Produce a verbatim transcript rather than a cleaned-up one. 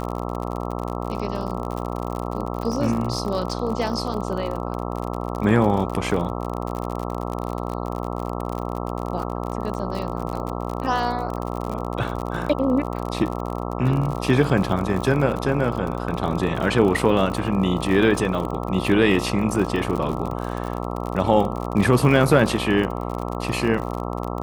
一个就不是什么葱姜蒜之类的吧？嗯、没有哦，不是哦。哇，这个真的有难倒我。它其嗯，其实很常见，真的真的很很常见。而且我说了，就是你绝对见到过，你绝对也亲自接触到过。然后你说葱姜蒜，其实其实